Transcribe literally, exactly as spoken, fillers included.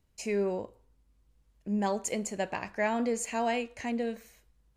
to melt into the background is how I kind of